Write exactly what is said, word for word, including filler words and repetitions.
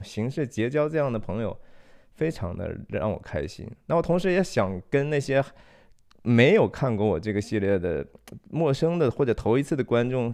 形式结交这样的朋友，非常的让我开心。那我同时也想跟那些没有看过我这个系列的陌生的或者头一次的观众